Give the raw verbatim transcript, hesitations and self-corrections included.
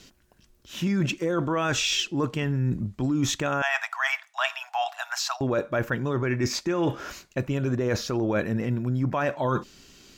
huge airbrush looking blue sky, the great lightning bolt, and the silhouette by Frank Miller, but it is still, at the end of the day, a silhouette. And, and when you buy art,